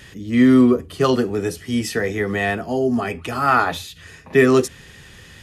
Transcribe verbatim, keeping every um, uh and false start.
You killed it with this piece right here, man. Oh my gosh. Dude, it looks